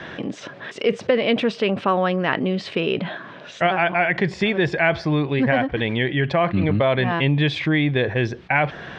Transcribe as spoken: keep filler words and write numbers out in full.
It's been interesting following that news feed. So. I, I could see this absolutely happening. You're, you're talking mm-hmm. about an yeah. industry that has absolutely